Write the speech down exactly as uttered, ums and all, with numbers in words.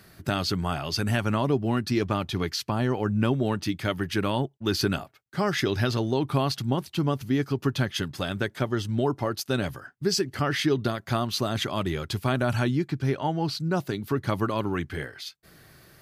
one thousand miles and have an auto warranty about to expire or no warranty coverage at all? Listen up. CarShield has a low-cost month-to-month vehicle protection plan that covers more parts than ever. Visit carshield.com slash audio to find out how you could pay almost nothing for covered auto repairs.